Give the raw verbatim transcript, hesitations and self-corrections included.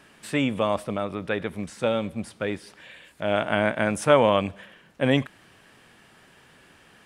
see vast amounts of data from CERN, from space, uh, and, and so on. And in